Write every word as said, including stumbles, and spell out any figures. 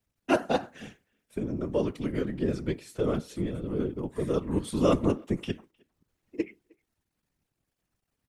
Senin de Balıklı Gölü gezmek istemezsin yani. Böyle o kadar ruhsuz anlattın ki.